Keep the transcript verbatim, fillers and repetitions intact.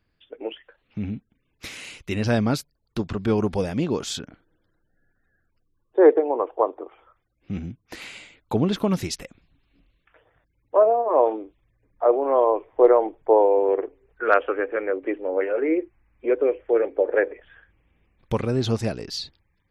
de música. Uh-huh. Tienes además tu propio grupo de amigos. Sí, tengo unos cuantos. Uh-huh. ¿Cómo les conociste? Bueno, algunos fueron por la Asociación de Autismo Valladolid y otros fueron por redes. ¿Por redes sociales?